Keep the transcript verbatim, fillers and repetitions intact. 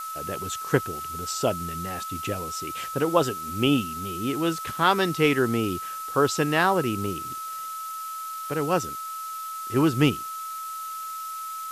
that was crippled with a sudden and nasty jealousy. That it wasn't me, me. It was commentator me, personality me. But it wasn't. It was me.